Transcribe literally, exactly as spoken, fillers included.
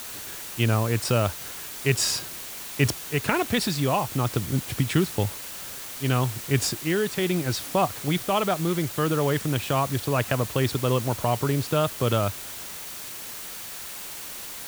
You know, it's uh, it's it's it kind of pisses you off, not to, to be truthful. You know, it's irritating as fuck. We've thought about moving further away from the shop just to like have a place with a little bit more property and stuff, but uh,